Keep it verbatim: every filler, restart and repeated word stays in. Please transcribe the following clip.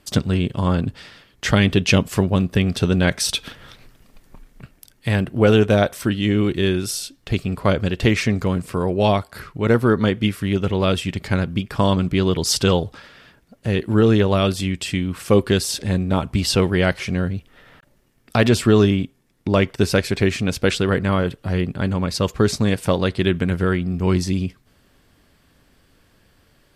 constantly on trying to jump from one thing to the next. And whether that for you is taking quiet meditation, going for a walk, whatever it might be for you that allows you to kind of be calm and be a little still, it really allows you to focus and not be so reactionary. I just really liked this exhortation, especially right now. I, I, I know myself personally, it felt like it had been a very noisy